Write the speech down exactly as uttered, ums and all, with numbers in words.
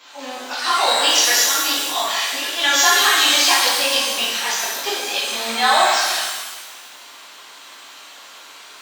Mm, a couple of weeks for some people. You, you know, sometimes you just have to fake it to be present. Look at it. It melts